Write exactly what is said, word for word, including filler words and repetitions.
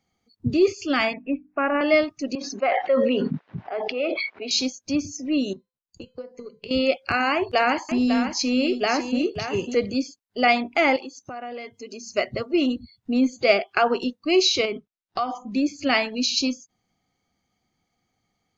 this line is parallel to this vector V, okay, which is this V equal to A I plus B J plus B K. So this line L is parallel to this vector V, means that our equation of this line, which is